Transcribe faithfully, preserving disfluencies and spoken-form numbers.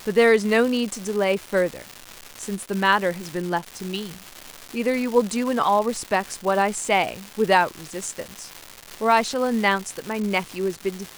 But there is no need to delay further, since the matter has been left to me. Either you will do in all respects what I say, without resistance, or I shall announce that my nephew has been defeated